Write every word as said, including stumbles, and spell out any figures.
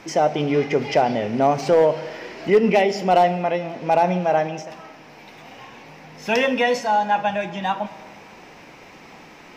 sa ating YouTube channel, no? So, yun guys, maraming maraming maraming maraming So, yun guys, uh, napanood nyo na ako.